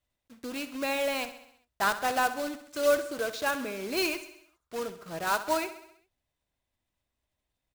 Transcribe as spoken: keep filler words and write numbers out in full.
दुरीग मेळ्ळें. ताका लागून चड सुरक्षा मेळ्ळीच, पूण घराकूय